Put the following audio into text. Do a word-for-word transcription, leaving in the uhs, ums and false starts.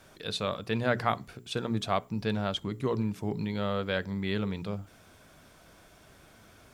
Altså, den her kamp, selvom vi tabte den, den har sgu ikke gjort mine forhåbninger hverken mere eller mindre.